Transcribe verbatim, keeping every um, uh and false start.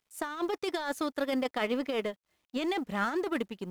സാമ്പത്തിക ആസൂത്രകന്റെ കഴിവുകേട് എന്നെ ഭ്രാന്ത് പിടിപ്പിക്കുന്നു.